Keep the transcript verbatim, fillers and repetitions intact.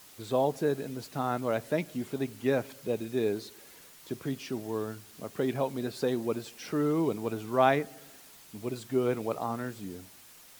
exalted in this time. Lord, I thank you for the gift that it is to preach your word. I pray you'd help me to say what is true and what is right and what is good and what honors you.